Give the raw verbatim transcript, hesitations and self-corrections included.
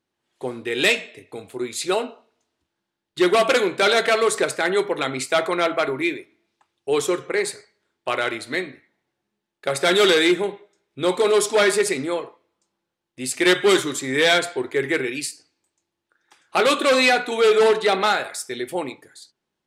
con deleite, con fruición, llegó a preguntarle a Carlos Castaño por la amistad con Álvaro Uribe. Oh, sorpresa, para Arizmendi. Castaño le dijo: no conozco a ese señor, discrepo de sus ideas porque es guerrerista. Al otro día tuve dos llamadas telefónicas.